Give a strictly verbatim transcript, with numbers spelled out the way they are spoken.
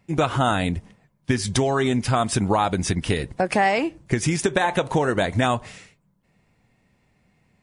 behind this Dorian Thompson-Robinson kid. Okay. Because he's the backup quarterback. Now,